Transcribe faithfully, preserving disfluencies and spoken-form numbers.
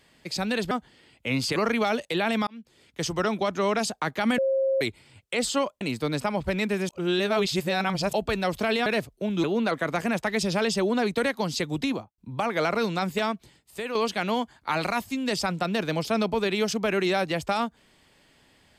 Alexander Zverev en solo rival, el alemán, que superó en cuatro horas a Cameron. Eso, donde estamos pendientes de Lewis y Zidane Open de Australia. Zverev, un segunda al Cartagena hasta que se sale, segunda victoria consecutiva. Valga la redundancia, cero dos ganó al Racing de Santander, demostrando poderío, superioridad. Ya está